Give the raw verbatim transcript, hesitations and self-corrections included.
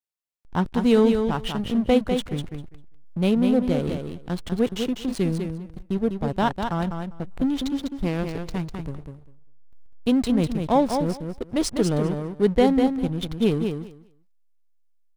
After the old fashion in Baker Street, naming a day as to which she presumed that he would by that time have finished his repairs at Tankerville, intimating also that Mister Lowe would then have finished his.